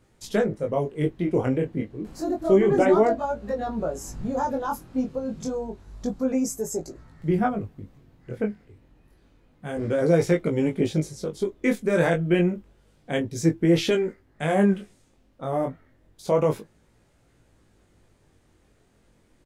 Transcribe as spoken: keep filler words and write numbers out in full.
strength, about eighty to one hundred people. So the problem so you is divert, not about the numbers. You have enough people to, to police the city. We have enough people, definitely. And as I said, communications system. So if there had been anticipation and uh, sort of